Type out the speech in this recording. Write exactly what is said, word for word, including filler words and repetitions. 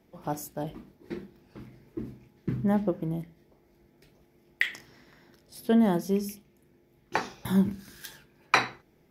hastay. Ne yapabilirim? Stone Aziz